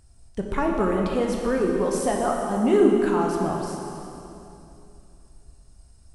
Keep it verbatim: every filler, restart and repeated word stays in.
The piper and his brood will set up a new cosmos.